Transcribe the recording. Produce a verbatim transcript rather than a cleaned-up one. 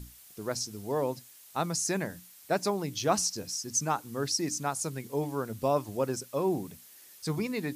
the rest of the world. I'm a sinner. That's only justice. It's not mercy. It's not something over and above what is owed. So we need to